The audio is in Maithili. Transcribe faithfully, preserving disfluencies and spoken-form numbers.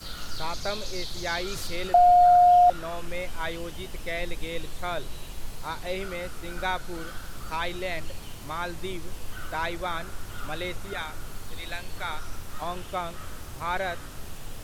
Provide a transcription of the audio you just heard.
सातम एशियाई खेल नौ में आयोजित कयल गेल छल आ एहिमे Singapore, Thailand, Maldives, Taiwan, Malaysia, Sri Lanka, Hong Kong, Bharat